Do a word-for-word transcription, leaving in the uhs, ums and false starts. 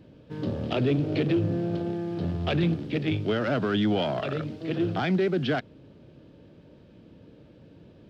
A-dink-a-doo, a-dink-a-dee. Wherever you are. I'm David Jackson.